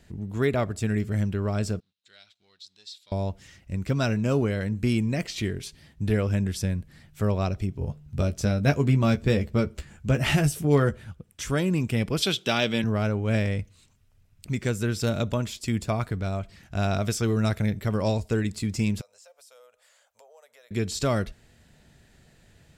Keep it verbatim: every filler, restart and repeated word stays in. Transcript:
Great opportunity for him to rise up draft boards this fall and come out of nowhere and be next year's Darrell Henderson for a lot of people. But uh, that would be my pick. But but as for training camp, let's just dive in right away, because there's a, a bunch to talk about. Uh, obviously, we're not going to cover all thirty-two teams on this episode, but want to get a good start.